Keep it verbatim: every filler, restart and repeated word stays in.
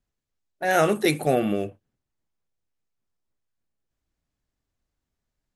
Não, não tem como.